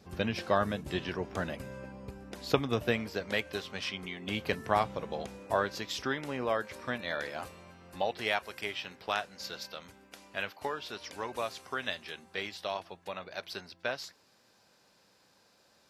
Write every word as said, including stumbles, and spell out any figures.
finished garment digital printing. Some of the things that make this machine unique and profitable are its extremely large print area, multi-application platen system, and of course its robust print engine based off of one of Epson's best